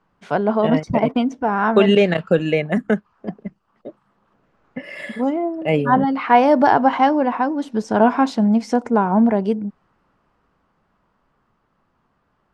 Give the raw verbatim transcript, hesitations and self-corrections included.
فاللي هو مش آه، هينفع اعمل. كلنا كلنا. ايوه. وعلى الحياة بقى بحاول احوش بصراحة عشان نفسي اطلع عمرة جدا.